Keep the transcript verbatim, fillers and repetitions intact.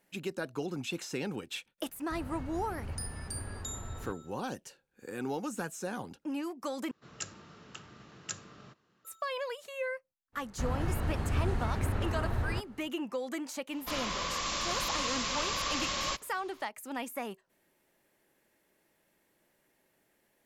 Did you get that Golden Chick sandwich? It's my reward. For what? And what was that sound? New Golden... It's finally here. I joined, spent ten bucks, and got a free Big and Golden Chicken sandwich. Plus, I earn points and get sound effects when I say...